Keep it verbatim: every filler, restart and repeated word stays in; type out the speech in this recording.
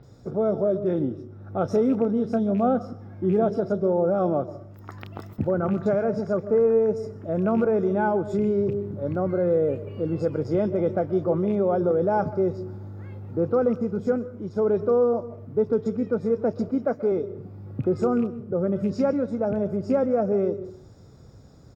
Pueden jugar al tenis. A seguir por diez años más y gracias a todos, nada más. Bueno, muchas gracias a ustedes. En nombre del INAUSI, en nombre del vicepresidente que está aquí conmigo, Aldo Velázquez, de toda la institución y sobre todo de estos chiquitos y de estas chiquitas que, que son los beneficiarios y las beneficiarias de